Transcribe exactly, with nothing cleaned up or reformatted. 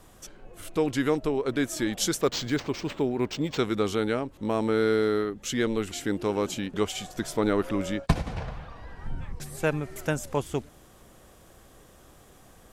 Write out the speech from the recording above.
W tą dziewiątą edycję i trzysta trzydziestą szóstą rocznicę wydarzenia mamy przyjemność świętować i gościć tych wspaniałych ludzi. Chcemy w ten sposób